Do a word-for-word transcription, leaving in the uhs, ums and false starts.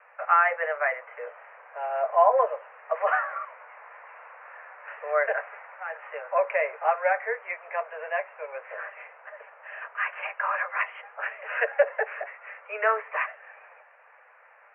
I've been invited to. Uh, all of them. Lord, time soon. Okay, on record, you can come to the next one with us. I can't go to Russia. He knows that.